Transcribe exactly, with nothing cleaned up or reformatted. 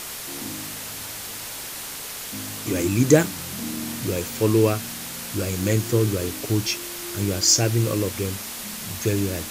You are a leader, you are a follower, you are a mentor, you are a coach, and you are serving all of them very well.